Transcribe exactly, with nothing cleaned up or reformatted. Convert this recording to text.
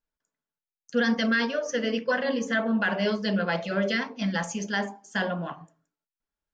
Durante mayo se dedicó a realizar bombardeos de Nueva Georgia en las Islas Salomón.